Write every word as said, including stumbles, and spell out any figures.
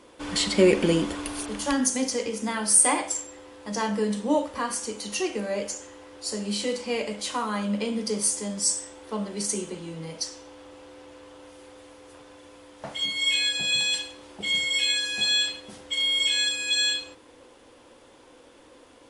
I should hear it bleep. The transmitter is now set and I'm going to walk past it to trigger it, so you should hear a chime in the distance from the receiver unit.